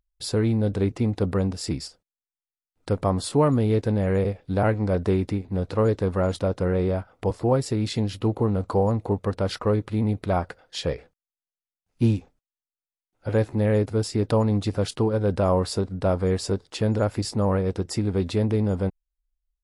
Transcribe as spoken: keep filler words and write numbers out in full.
sëri në drejtim të brendësisë. Të pamësuar me jetën e re, larg nga deti, në trojet e vrazhda të reja, pothuajse ishin zhdukur në kohën kur për ta shkroi Plini plak, sheh. I. Rreth Neretves jetonin gjithashtu edhe daorsët, daversët, qendra fisnore e të cilëve gjendej në vend